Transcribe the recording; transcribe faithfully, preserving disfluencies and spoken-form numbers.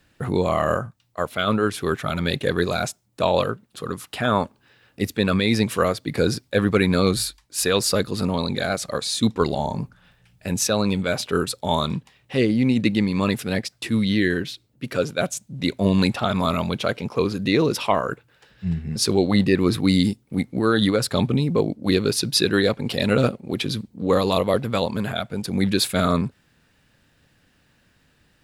who are our founders, who are trying to make every last dollar sort of count. It's been amazing for us because everybody knows sales cycles in oil and gas are super long, and selling investors on, hey, you need to give me money for the next two years because that's the only timeline on which I can close a deal is hard. Mm-hmm. So what we did was we, we, we're a U S company, but we have a subsidiary up in Canada, which is where a lot of our development happens. And we've just found